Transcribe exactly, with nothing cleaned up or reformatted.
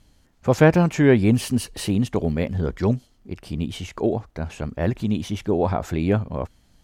Forfatteren Thøger Jensens seneste roman hedder Jung, et kinesisk ord, der som alle kinesiske ord har flere og